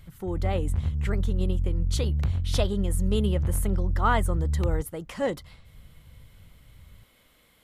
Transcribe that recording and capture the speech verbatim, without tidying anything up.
for four days, drinking anything cheap, shagging as many of the single guys on the tour as they could.